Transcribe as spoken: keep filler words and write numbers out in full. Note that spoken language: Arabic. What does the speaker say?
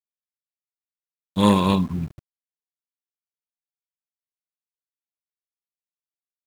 آه، آه، آه.